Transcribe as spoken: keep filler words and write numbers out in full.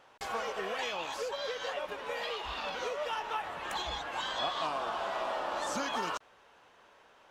for the Wales. You did that to me! You got my... Uh-oh. Ziggler